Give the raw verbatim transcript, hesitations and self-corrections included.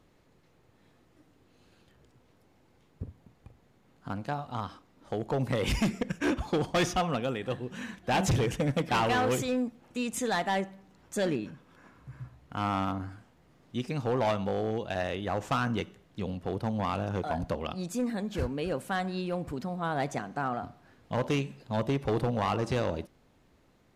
行交啊，好恭喜，好開心能夠嚟到第一次嚟聽教會。行交先第一次來到這裡。啊，已經好耐冇誒有翻譯用普通話咧去講道啦。已經很久沒有翻譯用普通話來講道了。我啲我啲普通話咧即係為